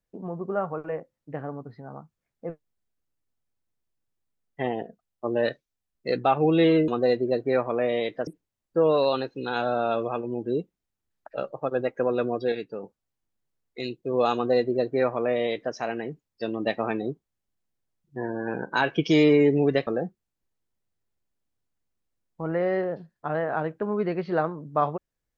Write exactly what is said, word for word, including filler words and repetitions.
মুভিগুলো হলে দেখার মতো সিনেমা। হ্যাঁ, হলে বাহুবলী আমাদের এদিকে আর কি হলে এটা তো অনেক না ভালো মুভি, হলে দেখতে পারলে মজাই হইতো, কিন্তু আমাদের এদিকে আর কি হলে এটা ছাড়া নাই, জন্য দেখা হয় নাই। আহ, আর কি কি মুভি দেখালে? হলে আরে আরেকটা মুভি দেখেছিলাম, বাহুবলী।